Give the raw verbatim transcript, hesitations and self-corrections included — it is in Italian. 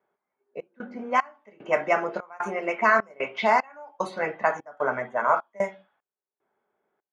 E tutti gli altri che abbiamo trovati nelle camere c'erano o sono entrati dopo la mezzanotte?